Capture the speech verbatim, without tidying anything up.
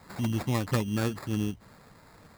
You just want to take notes in it.